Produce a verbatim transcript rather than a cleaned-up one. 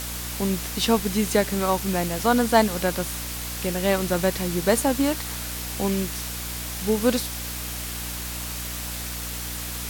Und ich hoffe, dieses Jahr können wir auch mehr in der Sonne sein oder dass generell unser Wetter hier besser wird. Und wo würdest